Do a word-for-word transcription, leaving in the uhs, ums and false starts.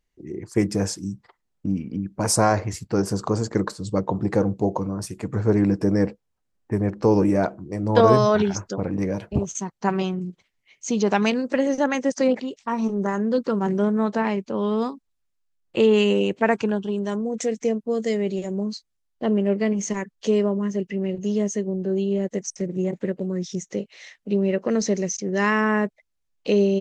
eh, fechas y, y, y pasajes y todas esas cosas, creo que esto nos va a complicar un poco, ¿no? Así que preferible tener, tener todo ya en orden Todo para, listo. para llegar. Exactamente. Sí, yo también precisamente estoy aquí agendando, tomando nota de todo, eh, para que nos rinda mucho el tiempo. Deberíamos también organizar qué vamos a hacer el primer día, segundo día, tercer día, pero como dijiste, primero conocer la ciudad,